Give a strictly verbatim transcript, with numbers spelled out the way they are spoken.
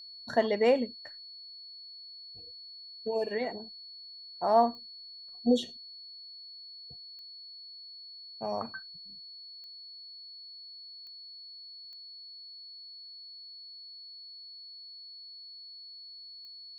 خلي بالك. والرئة. اه. مش. اه.